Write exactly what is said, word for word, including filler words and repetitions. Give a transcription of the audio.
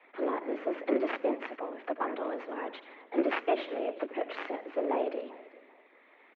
Politeness is indispensable if the bundle is large, and especially if the purchaser is a lady.